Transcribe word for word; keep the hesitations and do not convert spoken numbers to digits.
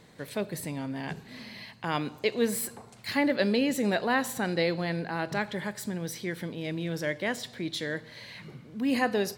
for focusing on that. Um, it was kind of amazing that last Sunday when uh, Doctor Huxman was here from E M U as our guest preacher, we had those